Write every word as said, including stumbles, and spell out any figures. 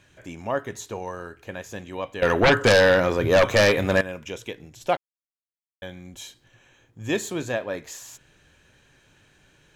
the Market store, can I send you up there to work there? And I was like, yeah, okay. And then I ended up just getting stuck. And this was at like